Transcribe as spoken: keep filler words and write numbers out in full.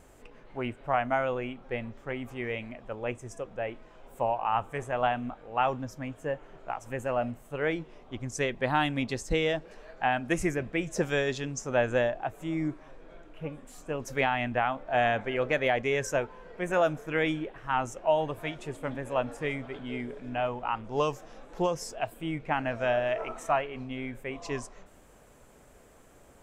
We've primarily been previewing the latest update for our VisLM loudness meter. That's VisLM three. You can see it behind me just here. Um, this is a beta version, so there's a, a few kinks still to be ironed out, uh, but you'll get the idea. So VisLM three has all the features from VisLM two that you know and love, plus a few kind of uh, exciting new features.